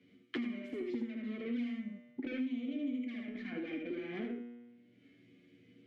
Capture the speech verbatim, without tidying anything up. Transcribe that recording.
อ่านหนังสือพิมพ์วันนี้หรือยังเรื่องนี้ที่อเมริกาเป็นข่าวใหญ่ไปแล้ว